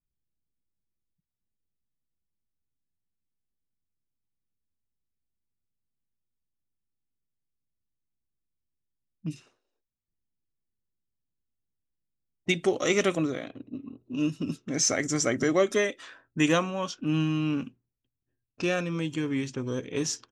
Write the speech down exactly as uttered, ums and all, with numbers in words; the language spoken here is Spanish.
Tipo, hay que reconocer. Exacto, exacto. Igual que, digamos, mm, ¿qué anime yo he visto que es